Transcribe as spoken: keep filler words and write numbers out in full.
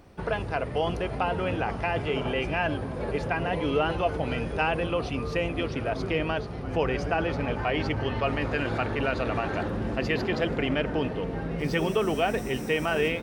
Compran carbón de palo en la calle, ilegal, están ayudando a fomentar los incendios y las quemas forestales en el país y puntualmente en el Parque La Salamanca. Así es que es el primer punto. En segundo lugar, el tema de